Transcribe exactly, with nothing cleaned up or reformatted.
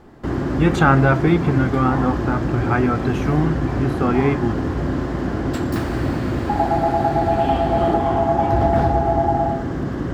یه چند دفعه‌ای که نگاه انداختم توی حیاطشون یه سایه‌ای بود.